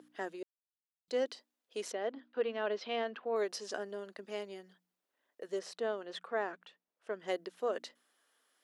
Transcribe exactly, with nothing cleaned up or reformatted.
"Have you it?" he said, putting out his hand towards his unknown companion. "This stone is cracked from head to foot."